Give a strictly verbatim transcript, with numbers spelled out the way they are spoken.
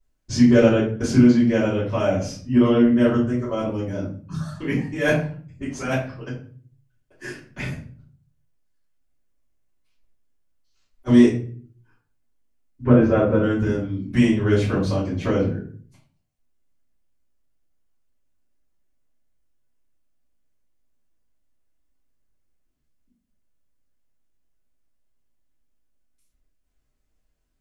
So you get out of, as soon as you get out of class, you don't even never think about them again. I mean, yeah, exactly. I mean, but is that better than being rich from sunken treasure?